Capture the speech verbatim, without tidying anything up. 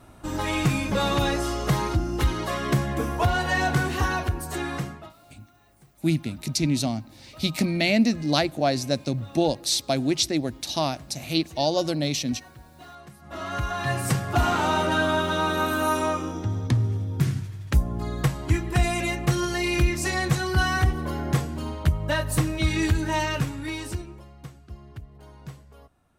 Weeping continues on. He commanded likewise that the books by which they were taught to hate all other nations